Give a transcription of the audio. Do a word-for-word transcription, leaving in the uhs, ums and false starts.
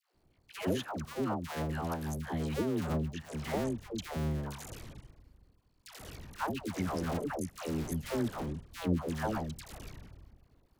Pierwsza próba polegała na znalezieniu drogi przez gęsty, ciemny las. Maciej chciał zaufać swojej instynktom i poddawać.